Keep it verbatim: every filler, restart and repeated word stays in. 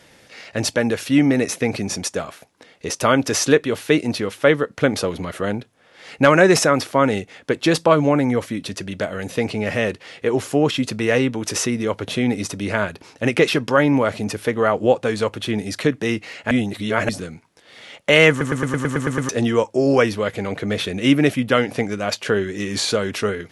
and spend a few minutes thinking some stuff. It's time to slip your feet into your favourite plimsolls, my friend. Now, I know this sounds funny, but just by wanting your future to be better and thinking ahead, it will force you to be able to see the opportunities to be had, and it gets your brain working to figure out what those opportunities could be and you use them. Every, and you are always working on commission. Even if you don't think that that's true, it is so true.